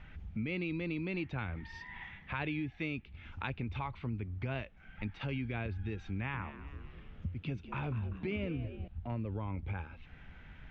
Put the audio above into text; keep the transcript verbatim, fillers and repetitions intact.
many, many, many times. How do you think I can talk from the gut and tell you guys this now? Because I've been on the wrong path.